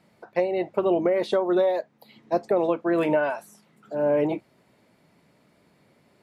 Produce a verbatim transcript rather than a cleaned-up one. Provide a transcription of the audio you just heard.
painted, put a little mesh over that. That's going to look really nice. Uh, and you